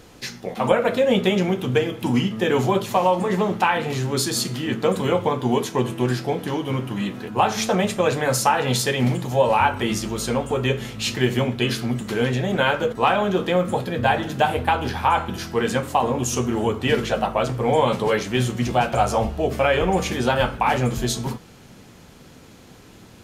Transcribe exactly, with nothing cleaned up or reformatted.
Agora, para quem não entende muito bem o Twitter, eu vou aqui falar algumas vantagens de você seguir tanto eu quanto outros produtores de conteúdo no Twitter. Lá, justamente pelas mensagens serem muito voláteis e você não poder escrever um texto muito grande nem nada, lá é onde eu tenho a oportunidade de dar recados rápidos, por exemplo, falando sobre o roteiro que já está quase pronto, ou às vezes o vídeo vai atrasar um pouco, para eu não utilizar minha página do Facebook